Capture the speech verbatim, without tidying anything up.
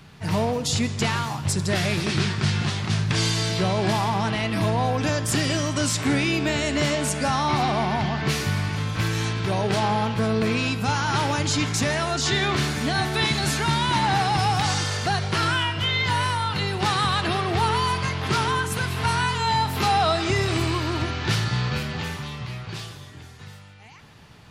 Holds you down today. Go on and hold her till the screaming is gone. Go on, believe her when she tells you nothing is wrong. But I'm the only one who'll walk across the fire for you.